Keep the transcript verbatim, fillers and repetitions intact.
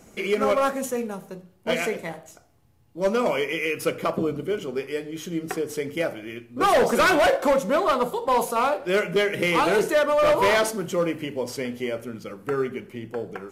You know no, I'm not going to say nothing. Let's say cats. Well, no, it, it's a couple individual, and you shouldn't even say it's Saint Catherine. It, no, because I like Coach Miller on the football side. They're, they're, hey, I understand Miller a lot. The vast majority of people at Saint Catherine's are very good people. They're